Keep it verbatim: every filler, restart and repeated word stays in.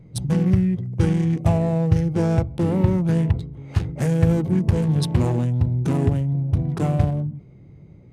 Speedway all evaporate. Everything is blowing, going, gone.